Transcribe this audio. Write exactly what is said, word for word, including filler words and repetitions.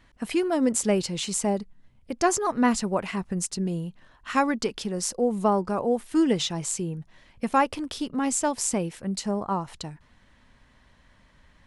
A few moments later she said, "It does not matter what happens to me, how ridiculous or vulgar or foolish I seem, if I can keep myself safe until after."